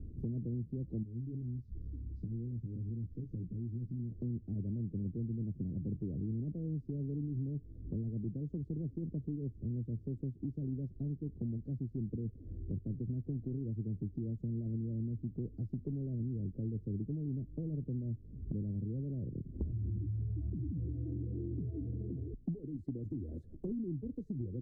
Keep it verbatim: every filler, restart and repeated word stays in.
son reconocidas como un día más, salvo las obras de acceso al país vecino en Ayamonte, en el puente internacional a Portugal. Y en el mapa de densidad del mismo, en la capital se observa cierta fluidez en los accesos y salidas, aunque como casi siempre las partes más concurridas y conflictivas son la Avenida de México, así como la Avenida Alcalde Federico Molina o la rotonda de la Barriada de la Orden. Buenísimos días. Hoy no importa si llueve.